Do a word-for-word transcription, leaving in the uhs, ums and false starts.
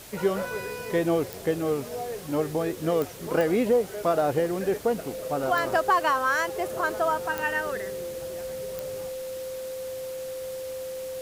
Que nos, que nos, nos, nos revise para hacer un descuento. Para... ¿Cuánto pagaba antes? ¿Cuánto va a pagar ahora?